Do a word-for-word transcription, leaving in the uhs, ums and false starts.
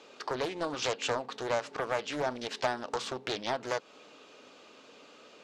Kolejną rzeczą, która wprowadziła mnie w stan osłupienia, dla